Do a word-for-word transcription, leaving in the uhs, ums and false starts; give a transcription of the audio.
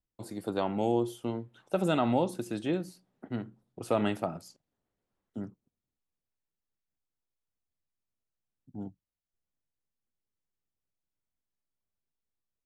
Conseguir fazer almoço. Você tá fazendo almoço esses dias? Hum. Ou sua mãe faz? Hum. Hum.